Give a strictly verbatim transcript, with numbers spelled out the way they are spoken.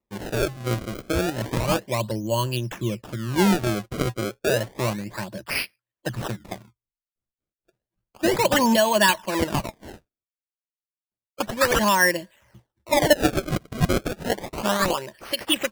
the fulfilling of heart while belonging to a community of people all forming habits at the same time. Here's what we know about forming habits. It's really hard. It's time. sixty